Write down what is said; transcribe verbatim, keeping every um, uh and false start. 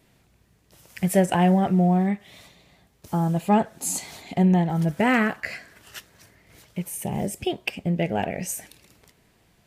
It says, I want more on the front. And then on the back, it says pink in big letters.